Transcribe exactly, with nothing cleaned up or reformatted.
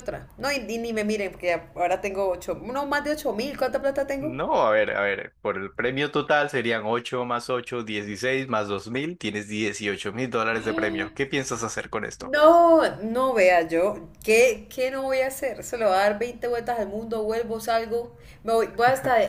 otra. No, y, y ni me miren, porque ya ahora tengo ocho, no, más de ocho mil. ¿Cuánta plata tengo? No, a ver, a ver, por el premio total serían ocho más ocho, dieciséis más dos mil, tienes dieciocho mil dólares de premio. ¿Qué piensas hacer con esto? No, no vea yo. ¿Qué, qué no voy a hacer? Se lo voy a dar veinte vueltas al mundo, vuelvo, salgo. Me voy, voy hasta